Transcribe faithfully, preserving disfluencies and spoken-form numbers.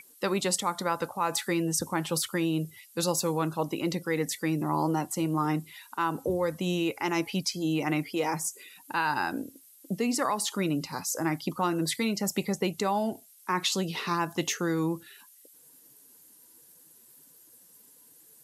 that we just talked about, the quad screen, the sequential screen. There's also one called the integrated screen. They're all in that same line. Um, or the N I P T, N I P S. Um, these are all screening tests. And I keep calling them screening tests because they don't actually have the true